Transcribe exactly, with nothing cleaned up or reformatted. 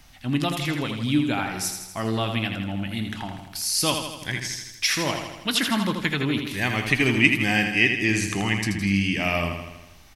And we'd love to hear what you guys are loving at the moment in comics. So, nice. Troy, what's your comic book pick of the week? Yeah, my pick of the week, man, it is going to be uh,